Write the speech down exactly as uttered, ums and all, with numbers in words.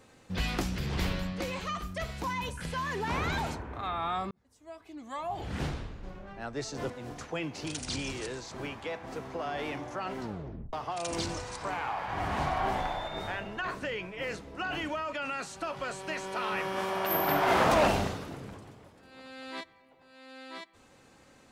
Do you have to play so loud? Um, it's rock and roll. Now, this is the... In twenty years, we get to play in front of the home crowd. And nothing is bloody well gonna stop us this time.